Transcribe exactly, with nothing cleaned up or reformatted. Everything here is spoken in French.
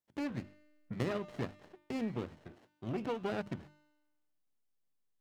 busy, mail checks, invoices, legal documents.